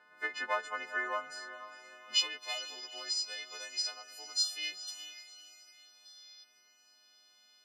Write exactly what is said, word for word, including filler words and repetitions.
Victory by twenty-three runs. I'm sure you're proud of all the boys today, but any standout performances for you?